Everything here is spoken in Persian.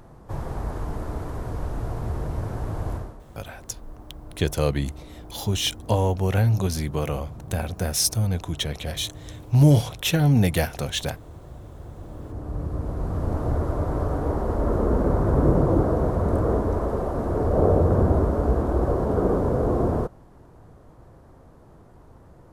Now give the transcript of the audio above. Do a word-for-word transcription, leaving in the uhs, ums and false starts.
برد. کتابی خوش آب و رنگ و زیبا را در دستان کوچکش محکم نگه داشتند.